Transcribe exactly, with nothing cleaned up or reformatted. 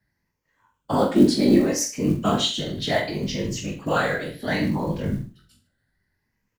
All continuous combustion jet engines require a flame holder.